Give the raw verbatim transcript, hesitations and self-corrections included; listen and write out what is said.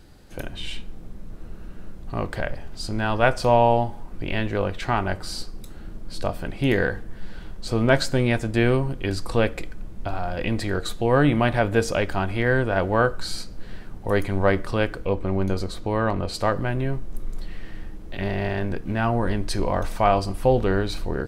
Finish. Okay, so now that's all the Andrew Electronics stuff in here. So the next thing you have to do is click uh, into your Explorer. You might have this icon here that works, or you can right click, open Windows Explorer on the Start menu. And now we're into our files and folders for your